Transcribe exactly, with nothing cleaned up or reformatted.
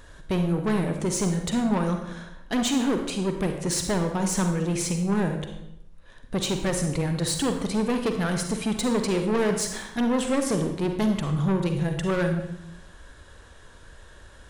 being aware of this inner turmoil, and she hoped he would break the spell by some releasing word. But she presently understood that he recognized the futility of words and was resolutely bent on holding her to her own